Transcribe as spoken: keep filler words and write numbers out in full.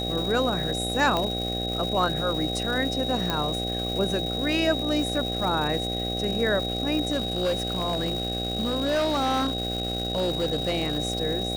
Marilla herself, upon her return to the house, was agreeably surprised to hear a plaintive voice calling "Marilla" over the banisters.